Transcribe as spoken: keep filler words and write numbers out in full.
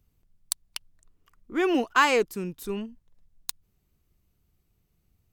Rim ayɛ tuntum.